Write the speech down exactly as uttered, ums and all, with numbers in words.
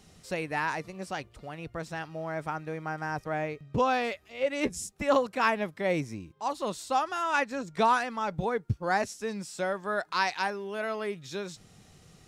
say that. I think it's like twenty percent more if I'm doing my math right. But it is still kind of crazy. Also, somehow I just got in my boy Preston's server. I, I literally just